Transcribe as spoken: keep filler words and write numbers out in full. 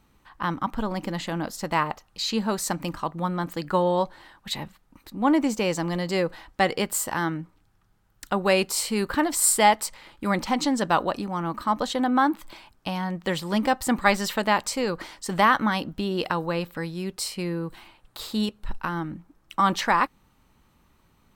Um, I'll put a link in the show notes to that. She hosts something called One Monthly Goal, which I've one of these days I'm going to do, but it's um, a way to kind of set your intentions about what you want to accomplish in a month. And there's link ups and prizes for that too. So that might be a way for you to keep um, on track.